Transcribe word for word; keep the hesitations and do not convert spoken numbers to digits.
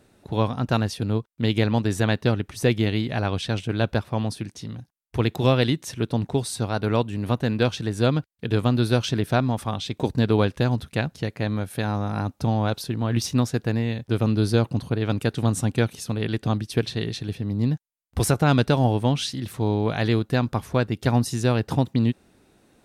coureurs internationaux, mais également des amateurs les plus aguerris à la recherche de la performance ultime. Pour les coureurs élites, le temps de course sera de l'ordre d'une vingtaine d'heures chez les hommes et de vingt-deux heures chez les femmes, enfin chez Courtney Dauwalter en tout cas, qui a quand même fait un, un temps absolument hallucinant cette année de vingt-deux heures contre les vingt-quatre ou vingt-cinq heures qui sont les, les temps habituels chez, chez les féminines. Pour certains amateurs en revanche, il faut aller au terme parfois des quarante-six heures et trente minutes.